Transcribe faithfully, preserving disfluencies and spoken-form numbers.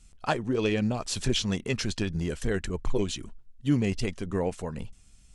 I really am not sufficiently interested in the affair to oppose you. You may take the girl for me.